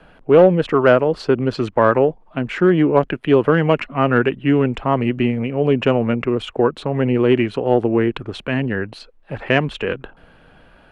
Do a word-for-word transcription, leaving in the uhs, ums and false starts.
"Well, Mister Rattle," said Missus Bartle, "I'm sure you ought to feel very much honored at you and Tommy being the only gentlemen to escort so many ladies all the way to the Spaniards at Hampstead."